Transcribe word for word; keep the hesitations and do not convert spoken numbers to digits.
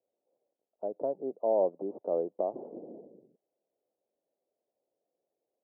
I can't eat all of this Curry Puff